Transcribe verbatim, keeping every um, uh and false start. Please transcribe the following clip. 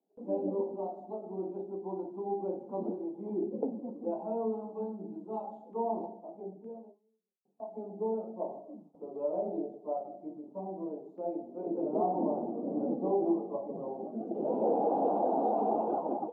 Heading up that slip road just before the toll bridge comes into view. The howling winds is that strong, I can barely fucking door at first. But with a ride in its back, it could be turned on its side, buried in an avalanche, and I'd still be able to fucking roll.